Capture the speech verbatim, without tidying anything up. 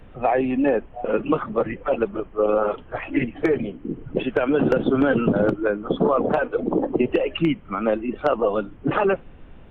عينات المخبر يطالب بتحليل ثاني باش تعمل رسومان الاسبوع القادم لتاكيد معناها الاصابه والحاله